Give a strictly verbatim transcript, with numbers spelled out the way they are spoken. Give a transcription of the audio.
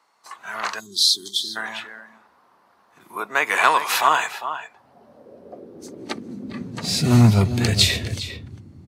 Narrow down the search area. It would make a hell of a find. Son of a bitch.